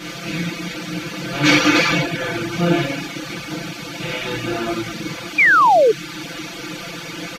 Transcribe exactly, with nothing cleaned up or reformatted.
clinic, and um,